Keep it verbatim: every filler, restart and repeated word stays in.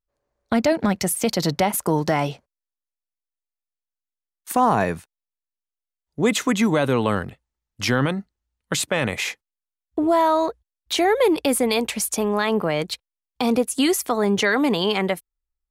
I don't like to sit at a desk all day. five. Which would you rather learn, German or Spanish? Well, German is an interesting language, and it's useful in Germany and a